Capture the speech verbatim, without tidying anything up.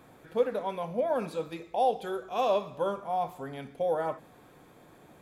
Put it on the horns of the altar of burnt offering and pour out